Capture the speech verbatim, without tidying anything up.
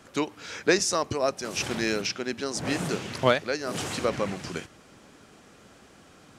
Là il s'est un peu raté, hein. je, connais, je connais bien ce build. Ouais. Là il y a un truc qui va pas mon poulet.